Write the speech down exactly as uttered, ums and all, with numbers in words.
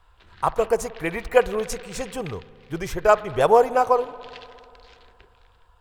আপনার কাছে credit card রয়েছে কিসের জন্য, যদি সেটা আপনি ব্যবহারই না করেন?